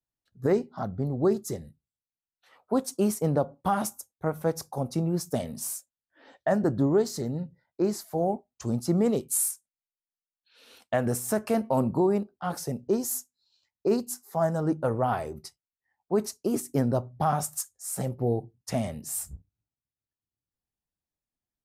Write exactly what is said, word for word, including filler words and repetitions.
They had been waiting, which is in the past perfect continuous tense, and the duration is for twenty minutes. And the second ongoing action is it finally arrived, which is in the past simple tense.